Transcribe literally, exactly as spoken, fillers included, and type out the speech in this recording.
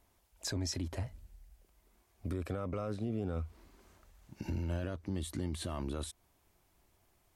Co myslíte? Pěkná bláznivina. Nerad myslím sám zas.